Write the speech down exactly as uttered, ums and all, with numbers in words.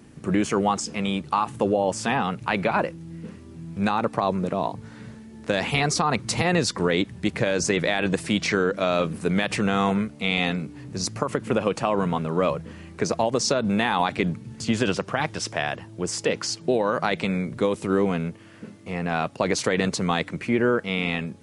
The producer wants any off-the-wall sound, I got it. Not a problem at all. The Hansonic ten is great because they've added the feature of the metronome, and this is perfect for the hotel room on the road. Because all of a sudden now I could use it as a practice pad with sticks, or I can go through and, and uh, plug it straight into my computer and